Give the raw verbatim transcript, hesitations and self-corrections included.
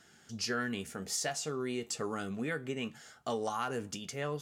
journey from Caesarea to Rome. We are getting a lot of details